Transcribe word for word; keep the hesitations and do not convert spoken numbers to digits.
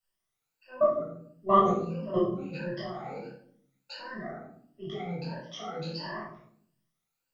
However, while the U-boat made her dive, Turner began a depth charge attack.